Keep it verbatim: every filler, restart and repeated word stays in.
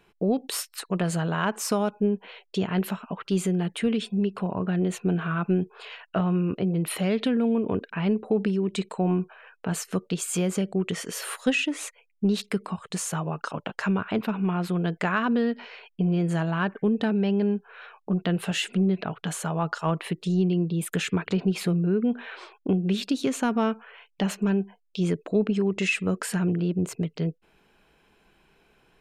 Obst- oder Salatsorten, die einfach auch diese natürlichen Mikroorganismen haben, ähm, in den Feldlungen. Und ein Probiotikum, was wirklich sehr, sehr gut ist, ist frisches, nicht gekochtes Sauerkraut. Da kann man einfach mal so eine Gabel in den Salat untermengen und dann verschwindet auch das Sauerkraut für diejenigen, die es geschmacklich nicht so mögen. Und wichtig ist aber, dass man diese probiotisch wirksamen Lebensmittel